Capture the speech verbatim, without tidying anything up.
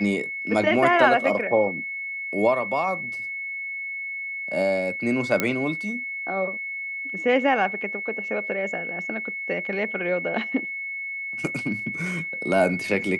يعني بس هي مجموع سهلة على ثلاث فكرة. ارقام ورا بعض. آه اتنين وسبعين قلتي. اه بس هي سهلة على فكرة، انت ممكن تحسبها بطريقة سهلة، بس انا كنت كان ليا في الرياضة. لا انت شكلك